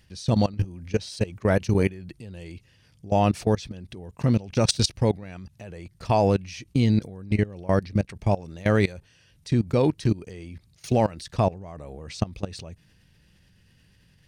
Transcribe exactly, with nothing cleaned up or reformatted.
As someone who just, say, graduated in a law enforcement or criminal justice program at a college in or near a large metropolitan area, to go to a Florence, Colorado, or someplace like